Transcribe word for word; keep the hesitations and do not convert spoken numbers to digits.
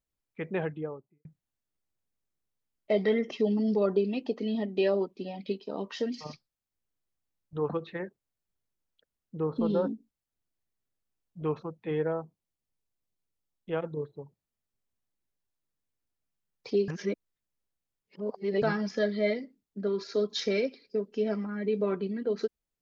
कितने हड्डियां होती है? एडल्ट ह्यूमन बॉडी में कितनी हड्डियां होती हैं? ठीक है, ऑप्शंस। हाँ, दो सौ छः, दो सौ दस, हम्म दो सौ तेरह या दो सौ। ठीक से। तो इसका आंसर है दो सौ छह, क्योंकि हमारी बॉडी में दो सौ